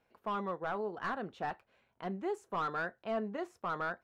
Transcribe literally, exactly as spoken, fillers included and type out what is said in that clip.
Farmer Raul Adamczyk, and this farmer, and this farmer,